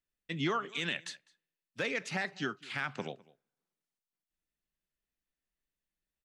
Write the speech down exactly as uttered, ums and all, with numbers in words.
and you're in it. They attacked your capital.